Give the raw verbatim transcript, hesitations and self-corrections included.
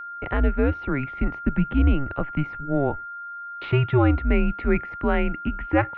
anniversary since the beginning of this war. She joined me to explain exactly